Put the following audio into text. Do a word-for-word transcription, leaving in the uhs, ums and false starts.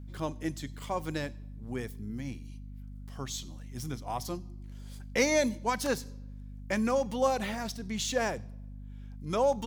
come into covenant with me personally. Isn't this awesome? And watch this. And no blood has to be shed. No